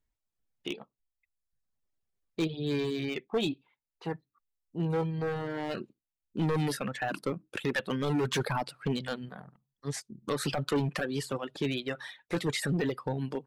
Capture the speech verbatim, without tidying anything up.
Figo. E poi, cioè, non, non ne sono certo, perché ripeto, non l'ho giocato, quindi non, non s- ho soltanto intravisto qualche video, però tipo ci sono delle combo